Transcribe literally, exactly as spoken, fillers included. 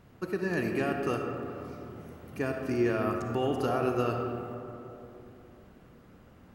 Look at that, he got the got the uh, bolt out of the